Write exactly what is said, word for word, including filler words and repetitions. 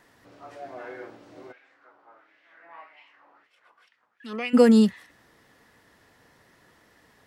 にねんごに